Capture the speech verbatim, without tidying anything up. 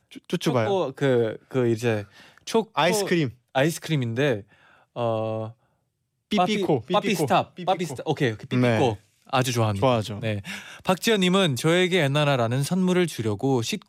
쭈쭈바요. 그그 그 이제 초코 아이스크림 아이스크림인데 어 삐삐코 빠삐스탑 빠삐스탑 오케이 삐삐코 네. 아주 좋아합니다. 좋아하죠. 네, 박지연님은 저에게 엔나나라는 선물을 주려고 씻고